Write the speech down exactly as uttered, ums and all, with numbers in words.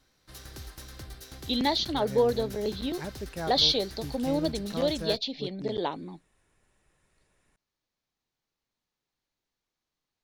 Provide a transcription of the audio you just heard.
Il National Board of Review l'ha scelto come uno dei migliori dieci film dell'anno.